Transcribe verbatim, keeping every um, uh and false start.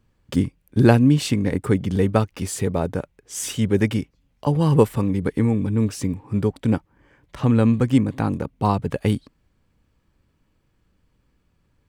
ꯒꯤ ꯂꯥꯟꯃꯤꯁꯤꯡꯅ ꯑꯩꯈꯣꯏꯒꯤ ꯂꯩꯕꯥꯛꯀꯤ ꯁꯦꯕꯥꯗ ꯁꯤꯕꯗꯒꯤ ꯑꯋꯥꯕ ꯐꯪꯂꯤꯕ ꯏꯃꯨꯡ-ꯃꯅꯨꯡꯁꯤꯡ ꯍꯨꯟꯗꯣꯛꯇꯨꯅ ꯊꯝꯂꯝꯕꯒꯤ ꯃꯇꯥꯡꯗ ꯄꯥꯕꯗ ꯑꯩ